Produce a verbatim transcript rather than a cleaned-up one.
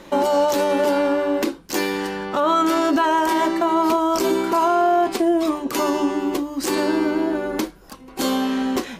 On the back of a cartoon coaster,